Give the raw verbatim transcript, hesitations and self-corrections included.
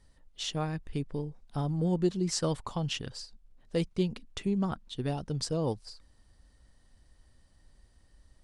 Shy people are morbidly self-conscious. They think too much about themselves.